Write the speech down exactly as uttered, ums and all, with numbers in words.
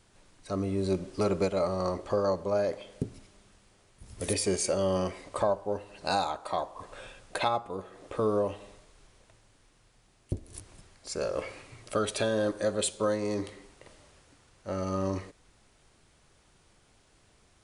So I'm gonna use a little bit of um, pearl black, but this is um, copper, ah, copper, copper pearl. So first time ever spraying um,